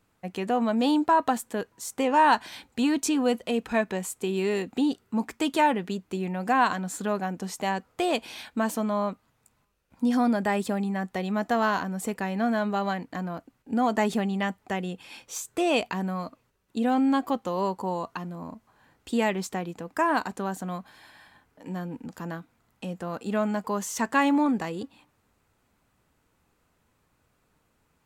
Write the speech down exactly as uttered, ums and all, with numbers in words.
だけど、まあ、メインパーパスとしては Beauty with a Purpose っていう美、目的ある美っていうのがあのスローガンとしてあって、まあその日本の代表になったり、またはあの世界のナンバーワンあのの代表になったりして、あのいろんなことをこうあの ピーアール したりとか、あとはそのなんかな、えーと、いろんなこう社会問題